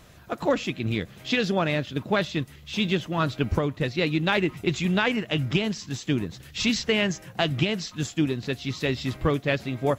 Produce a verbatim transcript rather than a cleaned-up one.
Of course she can hear. She doesn't want to answer the question. She just wants to protest. Yeah, United. It's United against the students. She stands against the students that she says she's protesting for.